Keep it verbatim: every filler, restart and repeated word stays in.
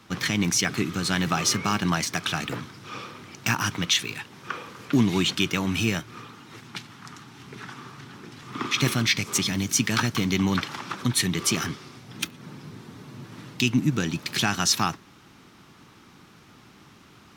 Trainingsjacke über seine weiße Bademeisterkleidung. Er atmet schwer. Unruhig geht er umher. Stefan steckt sich eine Zigarette in den Mund und zündet sie an. Gegenüber liegt Claras Vater.